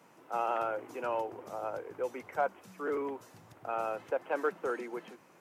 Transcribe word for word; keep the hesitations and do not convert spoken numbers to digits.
Uh, you know, uh, they'll be cut through uh, September thirtieth, which is